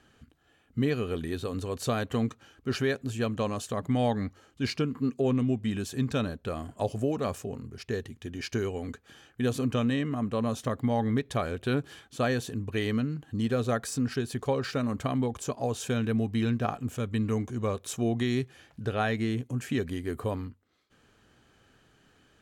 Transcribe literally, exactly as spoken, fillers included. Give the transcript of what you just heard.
Mehrere Leser unserer Zeitung beschwerten sich am Donnerstagmorgen, sie stünden ohne mobiles Internet da. Auch Vodafone bestätigte die Störung. Wie das Unternehmen am Donnerstagmorgen mitteilte, sei es in Bremen, Niedersachsen, Schleswig-Holstein und Hamburg zu Ausfällen der mobilen Datenverbindung über zwei G, drei G und vier G gekommen.